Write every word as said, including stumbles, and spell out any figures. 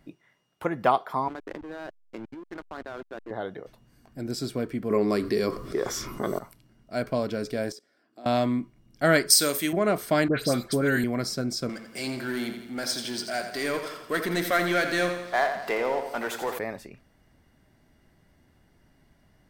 put a .com at the end of that, and you're going to find out exactly how to do it. And this is why people don't like Dale. Yes, I know. I apologize, guys. Um, all right, so if you want to find us on Twitter and you want to send some angry messages at Dale, where can they find you at, Dale? At Dale underscore fantasy.